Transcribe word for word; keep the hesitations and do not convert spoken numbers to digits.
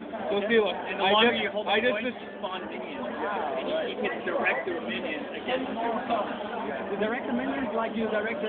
So see, look, and the longer you hold the point, you spawn minions. And you, you can direct the minions against the direct the minions like you direct